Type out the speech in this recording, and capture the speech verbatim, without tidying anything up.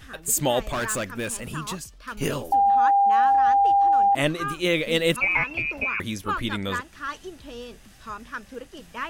small parts like this, and he just killed. And, it, and it, he's repeating those.